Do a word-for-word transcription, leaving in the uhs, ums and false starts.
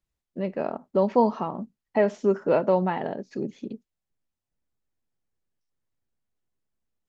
那个龙凤行还有四合都买了主题。